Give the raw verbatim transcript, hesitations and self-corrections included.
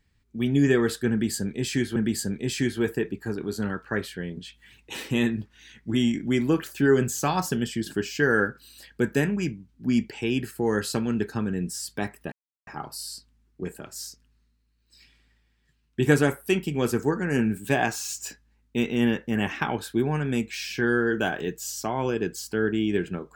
We knew there was going to be some issues, would be some issues with it because it was in our price range. And we we looked through and saw some issues for sure, but then we we paid for someone to come and inspect the house with us. Because our thinking was, if we're going to invest in, in, a, in a house, we want to make sure that it's solid, it's sturdy, there's no